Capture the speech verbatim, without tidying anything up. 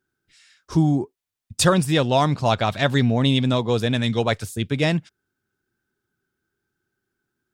who turns the alarm clock off every morning, even though it goes in, and then go back to sleep again.